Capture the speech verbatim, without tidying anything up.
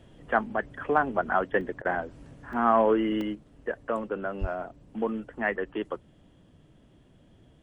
chăm bạch khăng bản áo chân được ra hai trong từ nâng môn ngày đời kia bậc